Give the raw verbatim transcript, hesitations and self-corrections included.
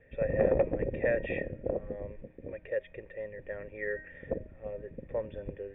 I have my catch, um, my catch container down here uh, that plumbs into